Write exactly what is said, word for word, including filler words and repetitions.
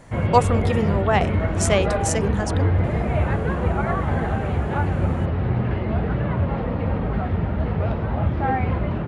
or from giving them away, say to a second husband.